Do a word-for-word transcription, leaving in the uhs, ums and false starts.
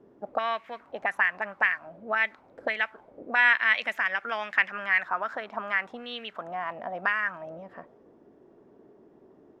แล้วก็พวกเอกสารต่างๆว่าเคยรับว่าเอกสารรับรองการทำงานค่ะว่าเคยทำงานที่นี่มีผลงานอะไรบ้างอะไรเงี้ยค่ะ